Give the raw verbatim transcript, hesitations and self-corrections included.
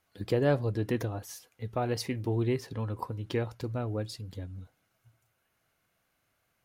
Le cadavre de Dedras est par la suite brûlé selon le chroniqueur Thomas Walsingham.